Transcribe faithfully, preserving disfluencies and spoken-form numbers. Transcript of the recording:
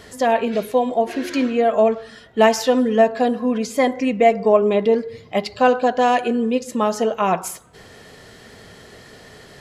Star in the form of fifteen-year-old Lysram Lakhan, who recently bagged gold medal at Kolkata in mixed martial arts.